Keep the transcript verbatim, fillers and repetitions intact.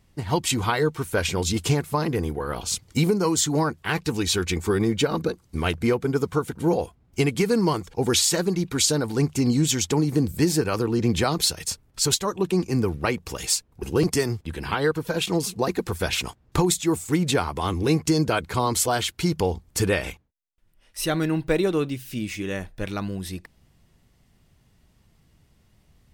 It helps you hire professionals you can't find anywhere else, even those who aren't actively searching for a new job but might be open to the perfect role. In a given month, over seventy percent of LinkedIn users don't even visit other leading job sites. So start looking in the right place. With LinkedIn, you can hire professionals like a professional. Post your free job on linkedin dot com slash people today. Siamo in un periodo difficile per la musica.